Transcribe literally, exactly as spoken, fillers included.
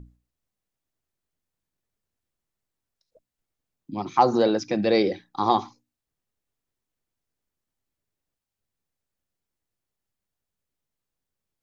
منحدر الاسكندريه، اها.